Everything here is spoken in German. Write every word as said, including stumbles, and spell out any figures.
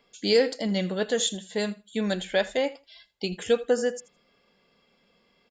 spielt in dem britischen Film "Human Traffic" den Clubbesitzer